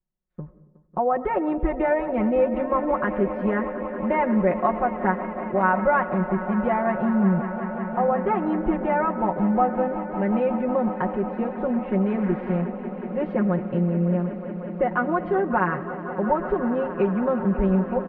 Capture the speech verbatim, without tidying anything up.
Ɔwɔ dɛ nyimpa biara nya n'edwuma ho akatua dɛ mbrɛ ɔfata wɔ abra ntesi biara nyi. Ɔwɔ dɛ nyimpa biara bɔ mbɔdzen ma n'edwuma mu akatua tum hwɛ n'ebusua de hyɛ hɔn enyimnyam. Sɛ ahokyer ba a, obotum nye edwuma mpanyimfo